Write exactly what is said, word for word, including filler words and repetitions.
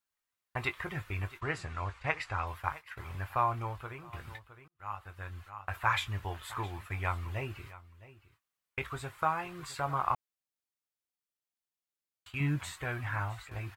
And it could have been a prison or textile factory in the far north of England, rather than a fashionable school for young ladies. It was a fine summer afternoon. A huge stone house lay